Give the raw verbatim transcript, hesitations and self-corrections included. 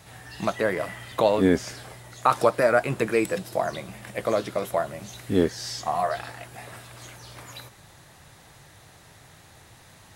material called yes. Aquaterra Integrated Farming, ecological farming. Yes. All right.